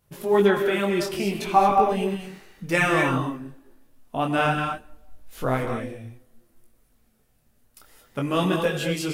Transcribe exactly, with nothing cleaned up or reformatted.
before their families came toppling down on that Friday. The moment that Jesus